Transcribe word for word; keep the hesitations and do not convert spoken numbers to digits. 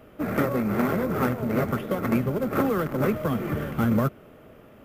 Feeling mild, highs in the upper seventies, a little cooler at the lakefront. I'm Mark.